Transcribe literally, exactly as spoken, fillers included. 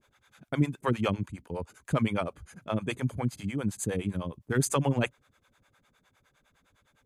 I mean, for the young people coming up, um, they can point to you and say, you know, there's someone like